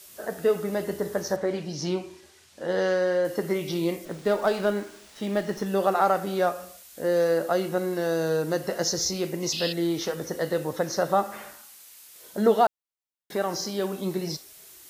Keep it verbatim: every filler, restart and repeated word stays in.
أبدأوا بمادة الفلسفة ريفيزيو أه تدريجيا. أبدأوا أيضا في مادة اللغة العربية أه أيضا مادة أساسية بالنسبة لشعبة الأدب والفلسفة. اللغة الفرنسية والإنجليزية